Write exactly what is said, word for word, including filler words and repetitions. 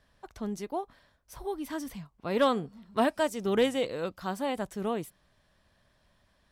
딱 던지고 소고기 사주세요. 막 이런 말까지 노래 가사에 다 들어있어.